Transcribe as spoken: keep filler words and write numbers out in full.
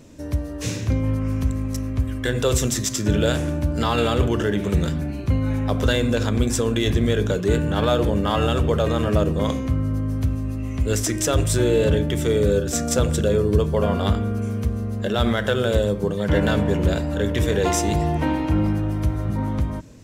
Ten thousand sixty த்ரீல நாலு நாள் போட்டு ரெடி பண்ணுங்கள். அப்போ தான் இந்த ஹம்மிங் சவுண்டு எதுவுமே இருக்காது. நல்லாயிருக்கும். நாலு நாள் போட்டால் தான் நல்லாயிருக்கும். இந்த six ஆம்ப்ஸு rectifier six amps diode கூட போடணும்னா எல்லாம் மெட்டலில் போடுங்க. Ten ஆம்பியரில் rectifier IC.